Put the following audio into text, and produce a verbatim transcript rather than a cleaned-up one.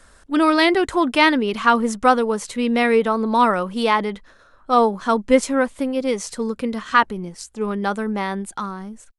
When Orlando told Ganymede how his brother was to be married on the morrow, he added, "Oh, how bitter a thing it is to look into happiness through another man's eyes."